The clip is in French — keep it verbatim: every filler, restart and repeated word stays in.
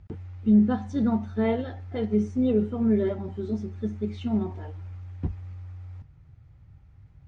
Une partie d'entre elles avaient signé le formulaire en faisant cette restriction mentale.